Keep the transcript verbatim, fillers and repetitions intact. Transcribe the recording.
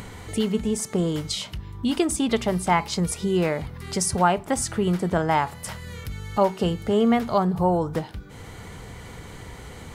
Activities page. You can see the transactions here. Just swipe the screen to the left. Okay, payment on hold.